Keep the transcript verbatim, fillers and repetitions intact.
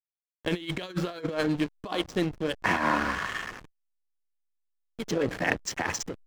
And he goes over and just bites into it. Ah, you're doing fantastic.